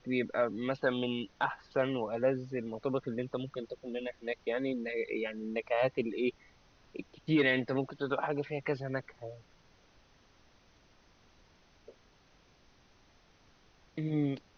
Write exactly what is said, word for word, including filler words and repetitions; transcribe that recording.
بيبقى مثلا من احسن والذ المطابخ اللي انت ممكن تاكل منها هناك، يعني الن- يعني النكهات الايه الكتير، يعني انت ممكن تدوق حاجه فيها كذا نكهه يعني. أمم،